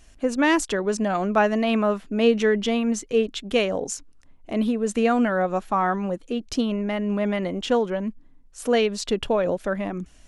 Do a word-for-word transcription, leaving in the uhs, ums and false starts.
His master was known by the name of Major James H. Gales, and he was the owner of a farm with eighteen men, women, and children, slaves to toil for him.